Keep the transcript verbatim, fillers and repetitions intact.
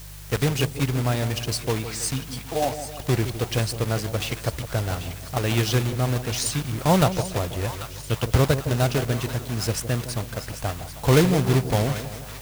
Ja wiem, że firmy mają jeszcze swoich C E O, których to często nazywa się kapitanami, ale jeżeli mamy też C E O na pokładzie, no to product manager będzie takim zastępcą kapitana. Kolejną grupą